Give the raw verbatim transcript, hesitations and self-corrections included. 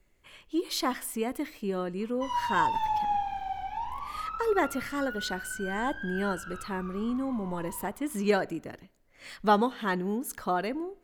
یه شخصیت خیالی رو خلق کرد. البته خلق شخصیت نیاز به تمرین و ممارست زیادی داره و ما هنوز کارمون